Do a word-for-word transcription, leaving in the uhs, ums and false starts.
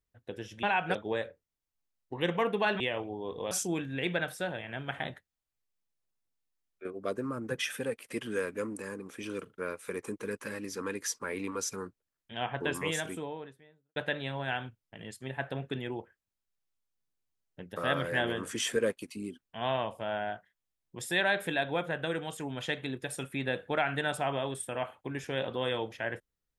كتشجيع ملعب اجواء، وغير برضو بقى المبيع واللعيبه نفسها يعني اهم حاجه. وبعدين ما عندكش فرق كتير جامدة، يعني مفيش غير فرقتين تلاتة، أهلي زمالك إسماعيلي مثلا يعني حتى اسماعيلي نفسه والمصري. هو الاسماعيلي حاجه تانية هو يا عم، يعني اسماعيلي حتى ممكن يروح، انت فاهم احنا يعني بن... مفيش فرق كتير. اه ف بس ايه رايك في الاجواء بتاع الدوري المصري والمشاكل اللي بتحصل فيه ده؟ الكوره عندنا صعبه قوي الصراحه، كل شويه قضايا ومش عارف